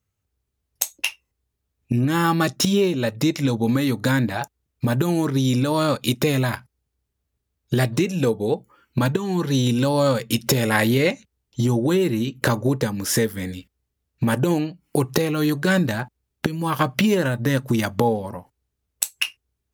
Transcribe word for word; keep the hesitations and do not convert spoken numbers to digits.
Nga ma tye ladit lobo me Uganda ma dong ori loyo i tela? Ladit lobo ma dong ori loyo i tela aye Yoweri Kaguta Museveni ma dong otelo Uganda pi mwaka pyera adek wi aboro.